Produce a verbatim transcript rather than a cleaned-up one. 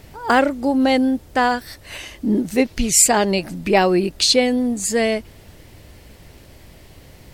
argumentach wypisanych w Białej Księdze